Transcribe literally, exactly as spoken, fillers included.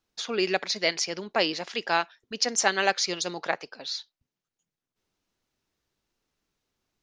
assolit la presidència d'un país africà mitjançant eleccions democràtiques.